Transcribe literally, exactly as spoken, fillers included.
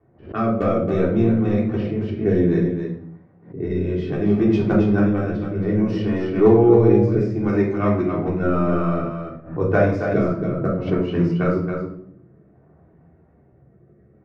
בימים קשים שכאלה, שאני מבין שאתה נמנע מאנשינו שלא תשים עלי קרב לכיוון אותה עסקה, אתה חושב שהעסקה הזאת